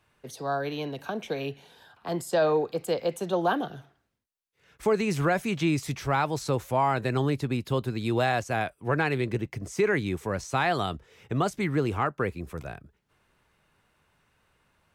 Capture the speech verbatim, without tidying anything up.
who are already in the country. And so it's a it's a dilemma. For these refugees to travel so far, then only to be told to the U S, uh, we're not even going to consider you for asylum, it must be really heartbreaking for them.